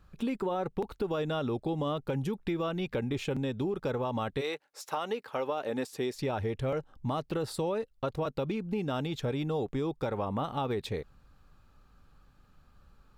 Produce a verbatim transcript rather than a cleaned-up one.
કેટલીકવાર પુખ્ત વયના લોકોમાં કંજુક્ટિવાની કંડિશનને દૂર કરવા માટે સ્થાનિક હળવા એનેસ્થેસિયા હેઠળ માત્ર સોય અથવા તબીબની નાની છરીનો ઉપયોગ કરવામાં આવે છે.